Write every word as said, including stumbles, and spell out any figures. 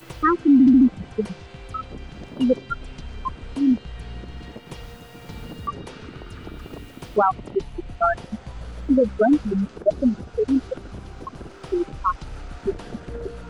While the garden, he was running in the second